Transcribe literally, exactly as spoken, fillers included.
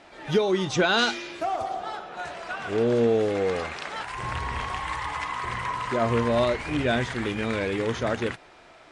又一拳。哦，第二回合依然是李明伟的优势，而且